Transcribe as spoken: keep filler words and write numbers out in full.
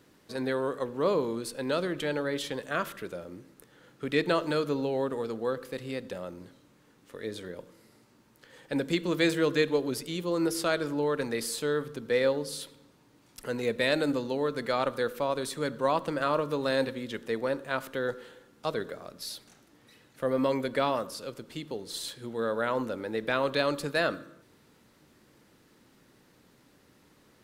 And there arose another generation after them who did not know the Lord or the work that he had done for Israel. And the people of Israel did what was evil in the sight of the Lord, and they served the Baals, and they abandoned the Lord, the God of their fathers, who had brought them out of the land of Egypt. They went after other gods from among the gods of the peoples who were around them, and they bowed down to them.